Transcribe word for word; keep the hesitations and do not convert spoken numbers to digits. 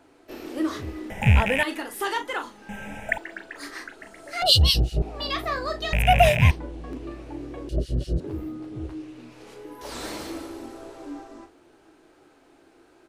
エマ、危ないから下がってろ。はい、皆さんお気をつけて。